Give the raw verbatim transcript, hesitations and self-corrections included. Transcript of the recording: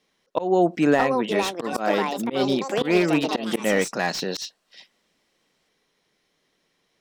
O O P languages provide many pre-written generic classes.